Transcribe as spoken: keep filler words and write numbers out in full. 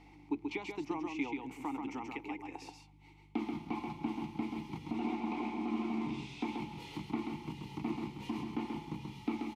with just the drum shield in front of the drum kit like this.